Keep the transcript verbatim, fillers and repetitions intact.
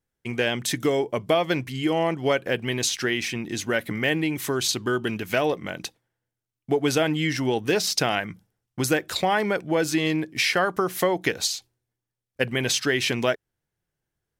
them to go above and beyond what administration is recommending for suburban development. What was unusual this time was that climate was in sharper focus. Administration let